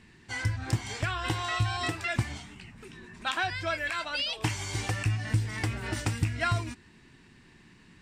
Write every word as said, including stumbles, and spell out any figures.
Maestro de lavando.